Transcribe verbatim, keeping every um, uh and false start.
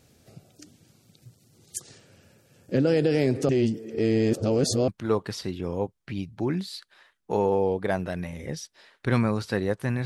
Eller er det rent ejemplo, qué sé yo, pitbulls o gran danés, pero me gustaría tener